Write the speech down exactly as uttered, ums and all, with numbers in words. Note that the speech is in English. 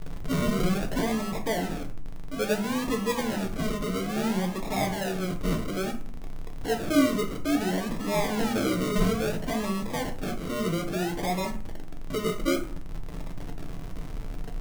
but the need to give them to the union of the cloud-having principle, it seems expedient, while necessary, to attending tests of food recover, to the